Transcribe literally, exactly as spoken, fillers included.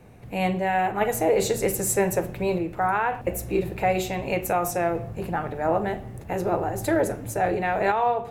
And uh, like I said, it's just it's a sense of community pride. It's beautification. It's also economic development as well as tourism. So, you know, it all